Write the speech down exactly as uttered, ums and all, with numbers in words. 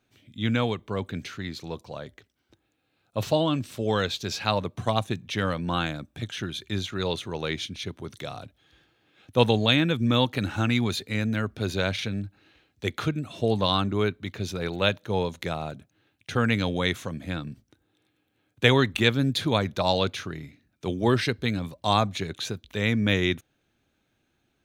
You know what broken trees look like. A fallen forest is how the prophet Jeremiah pictures Israel's relationship with God. Though the land of milk and honey was in their possession, they couldn't hold on to it because they let go of God, turning away from Him. They were given to idolatry, the worshiping of objects that they made